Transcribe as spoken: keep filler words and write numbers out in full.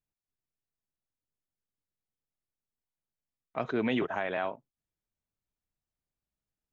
ก็คือไม่อยู่ไทยแล้ว